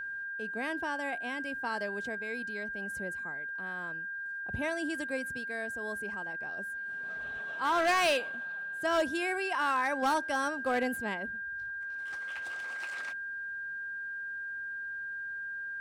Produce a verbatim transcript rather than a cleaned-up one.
a grandfather and a father, which are very dear things to his heart. Um, apparently he's a great speaker, so we'll see how that goes. All right, so here we are. Welcome, Gordon Smith.